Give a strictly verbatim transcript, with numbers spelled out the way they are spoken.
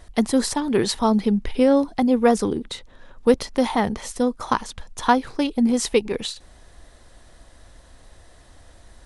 and so Saunders found him pale and irresolute, with the hand still clasped tightly in his fingers.